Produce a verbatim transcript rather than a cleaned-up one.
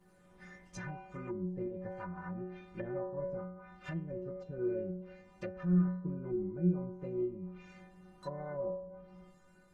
จะให้คุณลุงเซ็นเอกสารแล้วเราก็จะให้เงินชดเชยแต่ถ้าคุณลุงไม่ยอมเซ็นก็